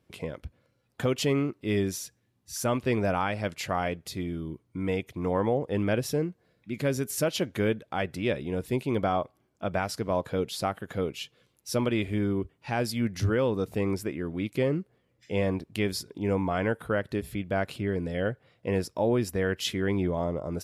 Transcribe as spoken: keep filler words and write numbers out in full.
camp. Coaching is something that I have tried to make normal in medicine because it's such a good idea. You know, thinking about a basketball coach, soccer coach, somebody who has you drill the things that you're weak in and gives, you know, minor corrective feedback here and there and is always there cheering you on on the